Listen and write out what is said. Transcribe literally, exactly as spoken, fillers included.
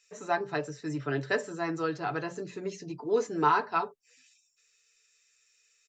zu sagen, falls es für Sie von Interesse sein sollte. Aber das sind für mich so die großen Marker.